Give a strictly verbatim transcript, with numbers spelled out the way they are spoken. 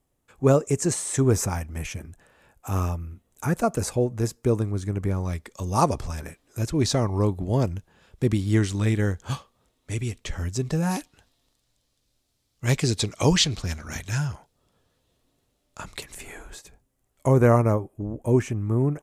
Well, it's a suicide mission. Um, I thought this whole this building was going to be on like a lava planet. That's what we saw in Rogue One. Maybe years later, maybe it turns into that, right? Because it's an ocean planet right now. I'm confused. Oh, they're on a ocean moon.